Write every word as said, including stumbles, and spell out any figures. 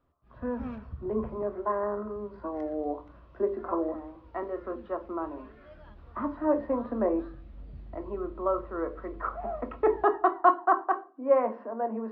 Linking of lands or political... Okay. And this was just money? That's how it seemed to me. And he would blow through it pretty quick. Yes, and then he was